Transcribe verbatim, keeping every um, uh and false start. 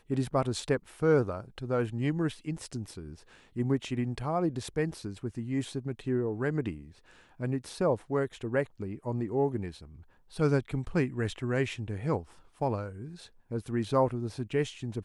it is but a step further to those numerous instances in which it entirely dispenses with the use of material remedies, and itself works directly on the organism, so that complete restoration to health follows as the result of the suggestions of